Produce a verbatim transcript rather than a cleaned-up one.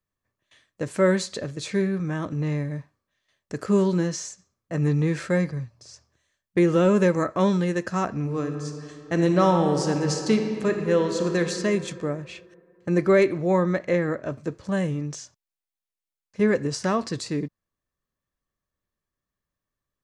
the first of the true mountain air, the coolness and the new fragrance. Below there were only the cottonwoods and the knolls and the steep foothills with their sagebrush and the great warm air of the plains. Here at this altitude,